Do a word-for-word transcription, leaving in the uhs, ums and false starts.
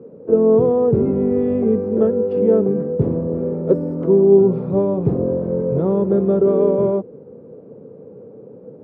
دانید من کیم از کوه ها نام مرا